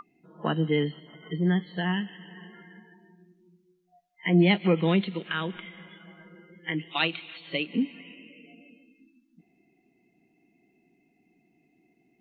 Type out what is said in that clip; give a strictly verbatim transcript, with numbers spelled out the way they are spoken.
what it is. Isn't that sad? And yet we're going to go out and fight Satan?